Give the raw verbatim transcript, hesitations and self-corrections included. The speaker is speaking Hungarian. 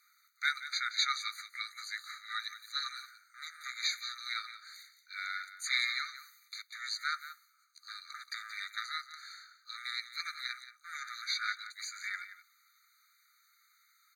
Rendesen is azzal foglalkozik, hogy van mindig is valóján célja kitűzve a rutinjai között, ami valamilyen újdonságot visz az életbe.